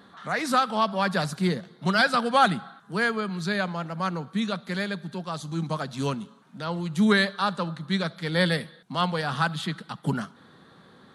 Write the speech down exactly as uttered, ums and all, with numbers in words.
Rais hako hapo, acha asikie. Mnaweza kubali? Wewe mzee ya maandamano, piga kelele kutoka asubuhi mpaka jioni, na ujue hata ukipiga kelele mambo ya handshake hakuna.